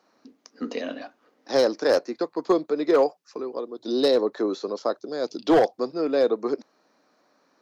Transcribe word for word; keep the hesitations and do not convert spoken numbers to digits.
hantera det. Helt rätt. Gick dock på pumpen igår. Förlorade mot Leverkusen och faktum är att Dortmund nu leder